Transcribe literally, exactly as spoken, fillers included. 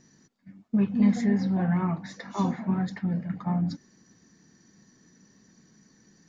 Witnesses were asked how fast were the cars going.